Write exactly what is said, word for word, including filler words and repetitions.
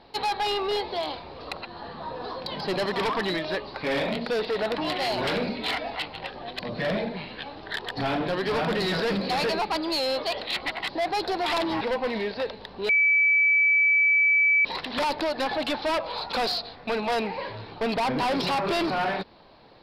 Give up on your music. Say never give up on your music. Okay. Say, say never give up. Okay. Time. Never give up on your music. Never give up on your music. Never give up on your Give up on your music? Yeah. Yeah, good. Never give up. Cause when when when bad times happen.